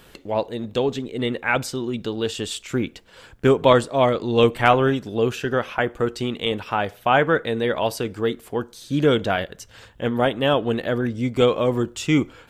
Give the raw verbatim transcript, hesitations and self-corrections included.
while indulging in an absolutely delicious treat. Built Bars are low calorie, low sugar, high protein, and high fiber, and they're also great for keto diets. And right now, whenever you go over to